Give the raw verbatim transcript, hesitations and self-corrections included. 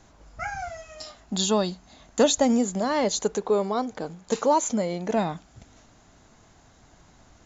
джой то что не знает что такое манка то классная игра